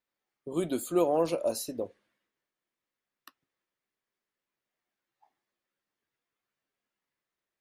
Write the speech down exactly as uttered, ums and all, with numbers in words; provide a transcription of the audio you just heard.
Rue de Fleuranges à Sedan